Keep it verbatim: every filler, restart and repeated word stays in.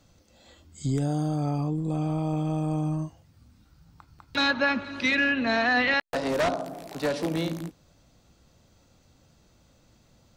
Ya Allah. Dzakirna ya. Akhirat kuja shumi